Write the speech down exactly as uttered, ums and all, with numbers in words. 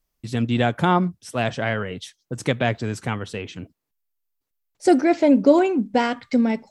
M D dot com slash I R H. Let's get back to this conversation. So Griffin, going back to my